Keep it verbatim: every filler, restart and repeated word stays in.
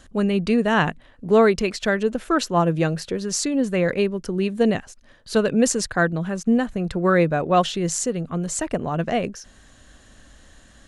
When they do that, Glory takes charge of the first lot of youngsters as soon as they are able to leave the nest, so that Missus Cardinal has nothing to worry about while she is sitting on the second lot of eggs.